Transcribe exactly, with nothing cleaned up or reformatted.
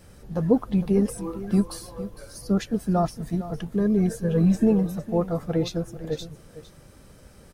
The book details Duke's social philosophy, particularly his reasoning in support of racial separation.